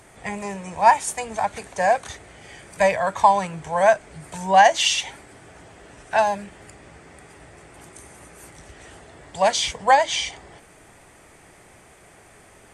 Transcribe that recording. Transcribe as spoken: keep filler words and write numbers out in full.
And then the last things I picked up, they are calling br blush, um, blush rush.